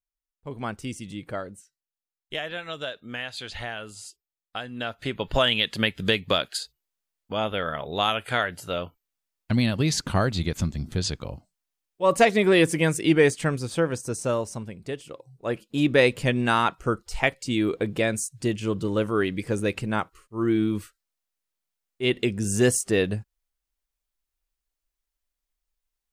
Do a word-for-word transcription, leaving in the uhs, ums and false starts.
Pokemon T C G cards. Yeah, I don't know that Masters has enough people playing it to make the big bucks. Wow, there are a lot of cards, though. I mean, at least cards, you get something physical. Well, technically, it's against eBay's terms of service to sell something digital. Like, eBay cannot protect you against digital delivery because they cannot prove it existed